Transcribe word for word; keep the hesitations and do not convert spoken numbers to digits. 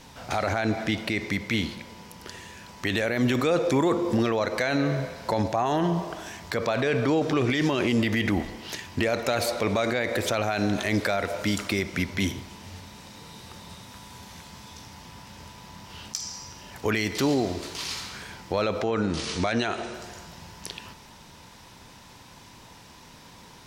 arahan P K P P. P D R M juga turut mengeluarkan kompaun kepada dua puluh lima individu di atas pelbagai kesalahan engkar P K P P. Oleh itu, walaupun banyak